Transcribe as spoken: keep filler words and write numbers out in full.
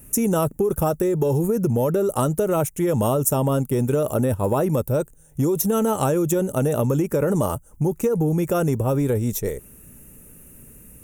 C Nagpur ખાતે બહુવિધ model આંતરરાષ્ટ્રીય માલ સામાન કેન્દ્ર અને હવાઈ મથક યોજનાના આયોજન અને અમલીકરણમાં મુખ્ય ભૂમિકા નિભાવી રહી છે.